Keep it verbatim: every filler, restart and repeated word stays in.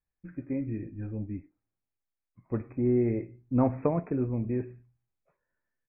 O que tem de, de zumbi? Porque não são aqueles zumbis